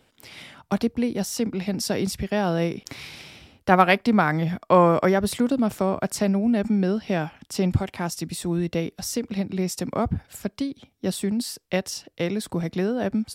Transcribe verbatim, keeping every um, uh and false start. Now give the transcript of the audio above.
Og det blev jeg simpelthen så inspireret af. Der var rigtig mange, og, og jeg besluttede mig for at tage nogle af dem med her til en podcast-episode i dag, og simpelthen læse dem op, fordi jeg synes, at alle skulle have glæde af dem,